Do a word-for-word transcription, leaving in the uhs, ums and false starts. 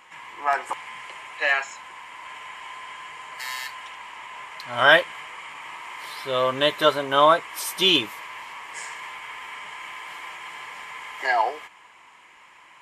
Run. Pass. Alright. So Nick doesn't know it. Steve. L.